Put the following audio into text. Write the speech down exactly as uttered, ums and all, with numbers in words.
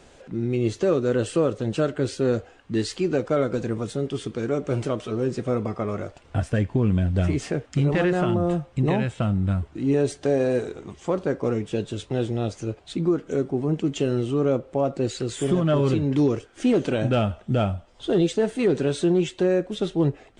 Ministerul de resort încearcă să deschidă calea către învățământul superior pentru absolvenții fără bacalaureat. Asta e culmea, da. Interesant, rămâneam, interesant, da. Este foarte corect ceea ce spuneți noastră. Sigur, cuvântul cenzură poate să sune Sună puțin urât. dur. Filtre. Da, da. Sunt niște filtre, sunt niște, cum să spun,